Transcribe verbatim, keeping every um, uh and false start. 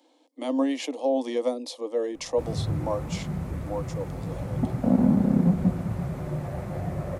Memory should hold the events of a very troublesome march, with more troubles ahead.